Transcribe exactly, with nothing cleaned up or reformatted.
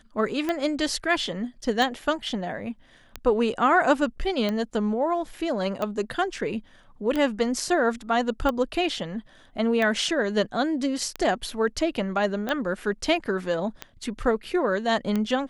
or even indiscretion to that functionary, but we are of opinion that the moral feeling of the country would have been served by the publication, and we are sure that undue steps were taken by the member for Tankerville to procure that injunction.